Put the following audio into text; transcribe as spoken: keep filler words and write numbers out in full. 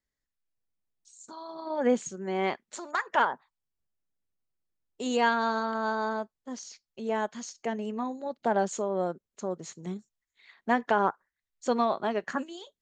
そうですね。そ、なんかいや、たしいや、確かに今思ったらそうそうですね。なんか、その、なんか紙